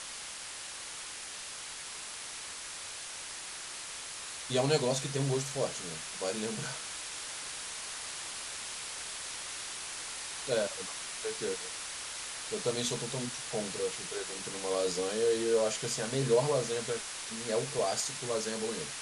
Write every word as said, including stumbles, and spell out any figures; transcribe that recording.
E é um negócio que tem um gosto forte, né? Vale lembrar. É, com certeza. Eu também sou totalmente contra, eu acho, presunto numa lasanha. E eu acho que assim, a melhor lasanha pra mim é o clássico lasanha bolonhesa.